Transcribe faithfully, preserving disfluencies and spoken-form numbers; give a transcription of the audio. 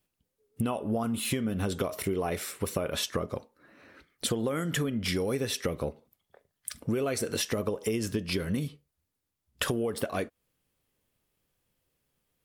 Not one human has got through life without a struggle. So learn to enjoy the struggle. Realize that the struggle is the journey towards the outcome.